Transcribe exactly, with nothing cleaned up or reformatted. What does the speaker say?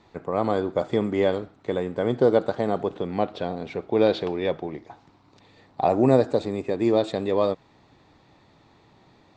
el programa de educación vial que el Ayuntamiento de Cartagena ha puesto en marcha en su Escuela de Seguridad Pública. Algunas de estas iniciativas se han llevado